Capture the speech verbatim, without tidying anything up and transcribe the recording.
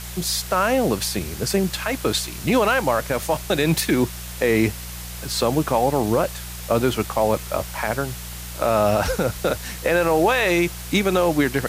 style of scene, the same type of scene. You and I, Mark, have fallen into a, some would call it a rut, others would call it a pattern. Uh, and in a way, even though we're different